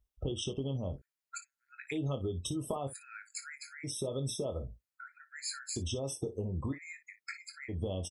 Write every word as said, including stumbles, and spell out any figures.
Pay shipping and handling. eight hundred, two five five, three three seven seven. Suggest that an ingredient advanced